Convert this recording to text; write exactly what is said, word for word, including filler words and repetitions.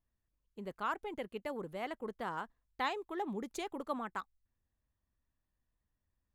இந்த கார்பெண்டர் கிட்ட ஒரு வேல குடுத்தா டைம்குள்ள முடிச்சே குடுக்க மாட்டான்.